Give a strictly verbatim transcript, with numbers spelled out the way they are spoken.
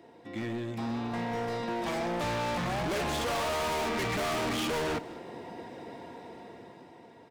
Again. Let's all become so